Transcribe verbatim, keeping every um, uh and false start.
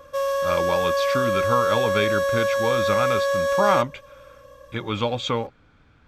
Uh, while it's true that her elevator pitch was honest and prompt, it was also